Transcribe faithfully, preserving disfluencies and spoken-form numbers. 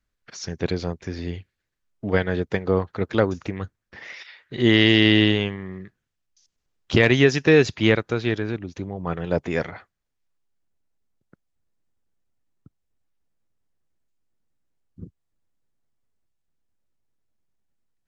Está interesante, sí. Bueno, yo tengo, creo que la última. Y, ¿qué harías si te despiertas y eres el último humano en la Tierra?